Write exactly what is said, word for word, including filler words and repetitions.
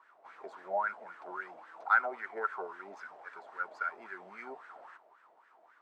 is one and three. I know you're here for a reason at this website. Either you